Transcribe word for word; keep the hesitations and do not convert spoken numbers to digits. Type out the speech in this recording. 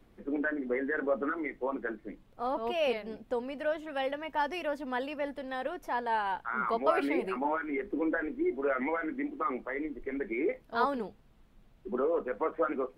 ఎత్తుకుంటానికి బయలుదేరిపోతున్నాం మీ phone కలిసి. Okay, తొమ్మిది రోజులు వెళ్ళడమే కాదు ఈ రోజు మళ్ళీ వెళ్తున్నారు, చాలా గొప్ప విషయం ఇది. అమ్మవారిని ఎత్తుకుంటానికి ఇప్పుడు అమ్మవారిని దింపుతాం పైనుంచి కిందకి. అవును, ఇప్పుడు తెప్పోత్సవానికి